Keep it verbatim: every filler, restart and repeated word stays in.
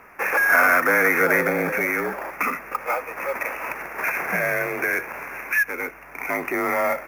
Uh, very good evening to you. And uh, thank you. Uh,